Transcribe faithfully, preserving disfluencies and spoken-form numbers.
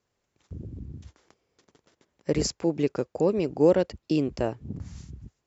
республика коми город инта